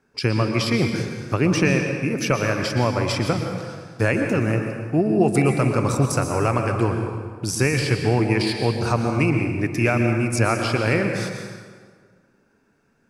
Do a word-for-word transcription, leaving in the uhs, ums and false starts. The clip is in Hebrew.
שהם מרגישים, דברים שאי אפשר היה לשמוע בישיבה. והאינטרנט הוא הוביל אותם גם החוצה לעולם הגדול. זה שבו יש עוד המונים עם נטייה מינית זהה שלהם,